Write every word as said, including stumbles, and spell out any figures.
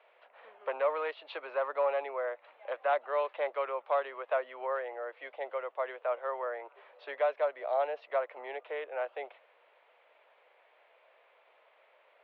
Mm-hmm. But no relationship is ever going anywhere if that girl can't go to a party without you worrying, or if you can't go to a party without her worrying. So you guys got to be honest, you got to communicate, and I think